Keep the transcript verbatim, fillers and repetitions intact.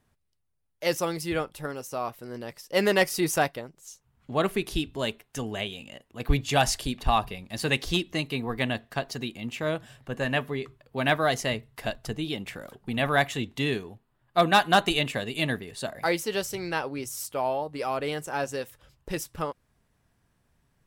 As long as you don't turn us off in the next in the next few seconds. What if we keep, like, delaying it? Like, we just keep talking. And so they keep thinking we're going to cut to the intro, but then every, whenever I say cut to the intro, we never actually do. Oh, not not the intro, the interview, sorry. Are you suggesting that we stall the audience as if postpone...